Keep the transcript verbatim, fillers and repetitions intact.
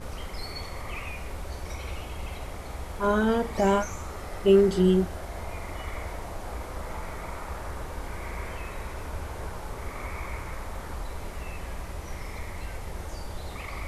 Ah, tá. Entendi.